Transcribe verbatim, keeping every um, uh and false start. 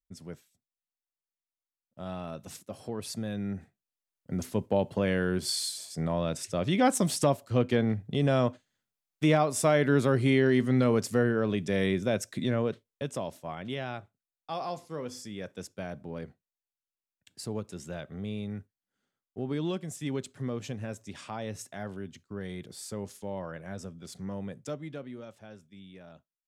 with uh, the the horsemen and the football players and all that stuff. You got some stuff cooking, you know. The outsiders are here, even though it's very early days. That's, you know, it, it's all fine. Yeah, I'll, I'll throw a C at this bad boy. So what does that mean? Well, we look and see which promotion has the highest average grade so far. And as of this moment, W W F has the uh,